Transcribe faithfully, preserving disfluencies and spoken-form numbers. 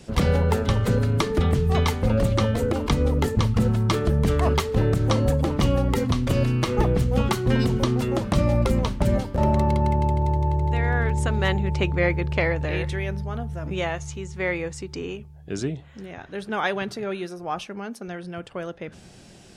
Who take very good care of their... Adrian's one of them. Yes, he's very O C D. Is he? Yeah. There's no... I went to go use his washroom once, and there was no toilet paper.